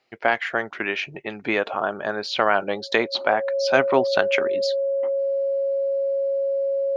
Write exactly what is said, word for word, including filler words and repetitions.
The manufacturing tradition in Vietnam and its surroundings dates back several centuries.